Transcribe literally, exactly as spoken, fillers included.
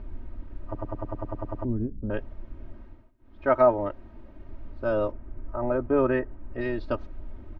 but struck I want. So I'm going to build it. It is the